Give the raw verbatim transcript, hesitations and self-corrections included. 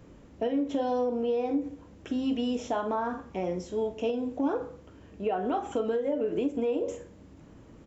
Ng Ser Miang, P V Sharma and Choo Keng Kwang. You are not familiar with these names?